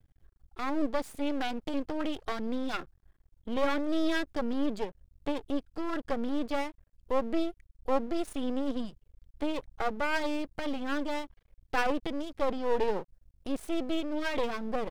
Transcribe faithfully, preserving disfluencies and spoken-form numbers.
अ'ऊं दस्सें मैंटें धोड़ी औन्नी आं, लेओन्नी आं कमीज ते इक होर कमीज ऐ ओह् बी ओह् बी सीनी ही ते अबा एह् भलेआं गै टाइट निं करी ओड़ेओ इस्सी बी नुआढ़े आंह्गर